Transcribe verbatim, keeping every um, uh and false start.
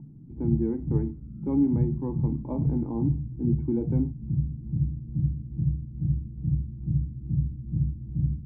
system directory. Turn your microphone off and on, and it will attempt